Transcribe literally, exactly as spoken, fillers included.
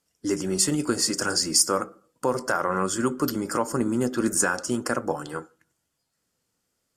Le dimensioni di questi transistor portarono allo sviluppo di microfoni miniaturizzati in carbonio.